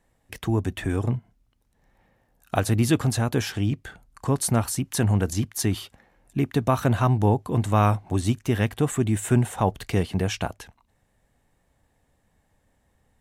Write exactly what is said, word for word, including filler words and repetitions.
Lektur betören? Als er diese Konzerte schrieb, kurz nach siebzehnhundertsiebzig, lebte Bach in Hamburg und war Musikdirektor für die fünf Hauptkirchen der Stadt.